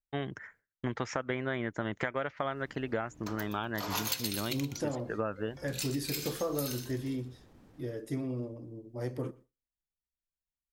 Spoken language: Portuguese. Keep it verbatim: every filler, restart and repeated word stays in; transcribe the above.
Não, não tô sabendo ainda também. Porque agora falaram daquele gasto do Neymar, né? De vinte milhões. Não sei se você Então, chegou a ver. é por isso que eu tô falando. Teve, é, tem um, uma reportagem.